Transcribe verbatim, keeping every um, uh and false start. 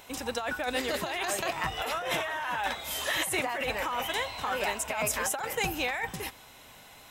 to the dog pound in your place? Oh, yeah. Oh, yeah. You seem Definitely. pretty confident. Confidence oh, yeah. counts for confident. something here.